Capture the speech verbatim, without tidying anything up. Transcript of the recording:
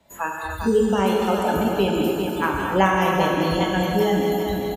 พื้นใบเขาจะไม่เป็นลายแบบนี้นะคะเพื่อน